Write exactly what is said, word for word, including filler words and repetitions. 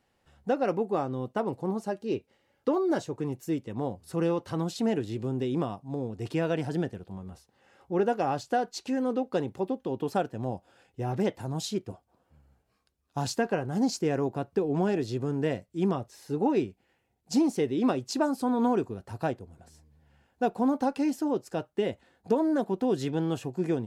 だから僕はあの多分この先どんな職についてもそれを楽しめる自分で今もう出来上がり始めてると思います。俺だから明日地球のどっかにポトッと落とされてもやべえ楽しいと、明日から何してやろうかって思える自分で今すごい人生で今一番その能力が高いと思います。だからこの竹井壮を使ってどんなことを自分の職業に